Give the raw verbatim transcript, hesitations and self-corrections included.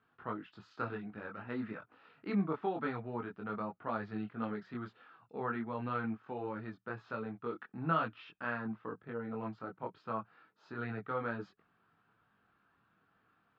approach to studying their behaviour. Even before being awarded the Nobel Prize in Economics, he was already well known for his best-selling book Nudge and for appearing alongside pop star Selena Gomez